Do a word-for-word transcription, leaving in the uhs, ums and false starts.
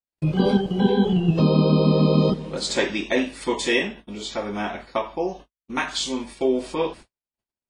Let's take the eight foot in and just have him out a couple. Maximum four foot.